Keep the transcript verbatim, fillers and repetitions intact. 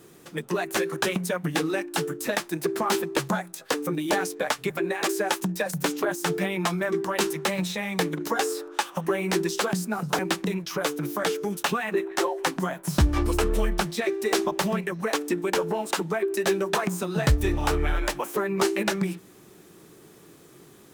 Neglect, segregate, temper your elect to protect and to profit direct from the aspect given access to test the stress and pain. My membrane to gain shame and depress a reign of distress, not land with interest and fresh roots planted, no regrets. What's the point projected? My point erected with the wrongs corrected and the right selected. My friend, my enemy.